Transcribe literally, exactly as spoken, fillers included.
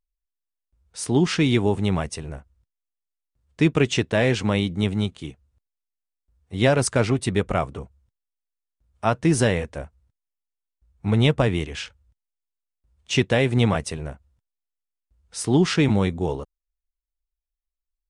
Слушай его внимательно. Ты прочитаешь мои дневники. Я расскажу тебе правду. А ты за это мне поверишь. Читай внимательно. Слушай мой голос.